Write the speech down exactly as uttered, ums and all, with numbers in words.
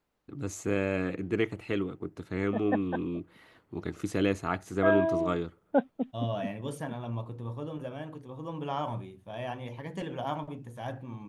بس آه، الدنيا كانت حلوة، كنت فاهمهم، وكان في سلاسة عكس زمان وانت صغير. اه يعني بص، انا لما كنت باخدهم زمان كنت باخدهم بالعربي، فيعني الحاجات اللي بالعربي انت ساعات